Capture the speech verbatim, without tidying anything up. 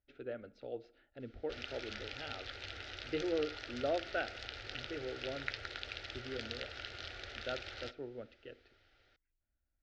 for them and solves an important problem they have, they will love that. They will want to hear more. That's, that's where we want to get to.